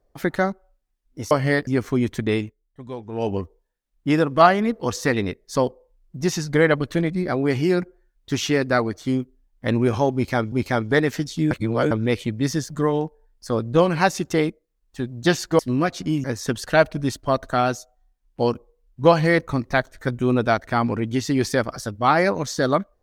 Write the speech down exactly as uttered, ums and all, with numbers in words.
Africa, it's ahead here for you today to go global, either buying it or selling it. So this is a great opportunity, and we're here to share that with you. And we hope we can we can benefit you. We want to make your business grow. So don't hesitate to just go much easier and subscribe to this podcast, or go ahead, contact Kaduna dot com or register yourself as a buyer or seller.